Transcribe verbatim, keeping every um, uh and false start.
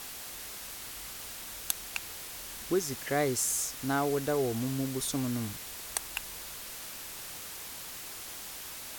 Wozi Christ na woda wo mumu bosom no mu.